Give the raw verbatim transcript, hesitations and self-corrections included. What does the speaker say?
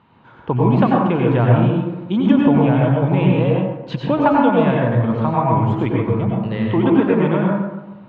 또 물리삼각형의장이 인준 동의하여 본회의에 직권상정해야 되는 그런 상황이 올 수도 있거든요. 네. 또 이렇게 되면은